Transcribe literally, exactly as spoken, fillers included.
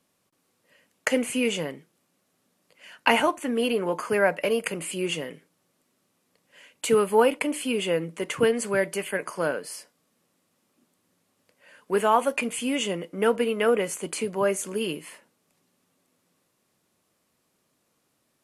Confusion. I hope the meeting will clear up any confusion. To avoid confusion, the twins wear different clothes. With all the confusion, nobody noticed the two boys leave.